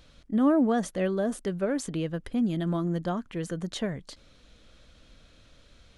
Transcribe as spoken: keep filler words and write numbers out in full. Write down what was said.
Nor was there less diversity of opinion among the doctors of the church.